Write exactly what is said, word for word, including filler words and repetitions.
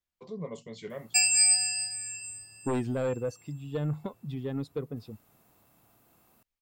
nosotros no nos pensionamos. Pues la verdad es que yo ya no, yo ya no espero pensión.